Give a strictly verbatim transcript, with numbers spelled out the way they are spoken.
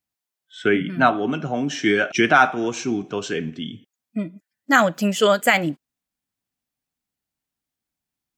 所以、嗯、那我们同学绝大多数都是 M D。 嗯，那我听说在你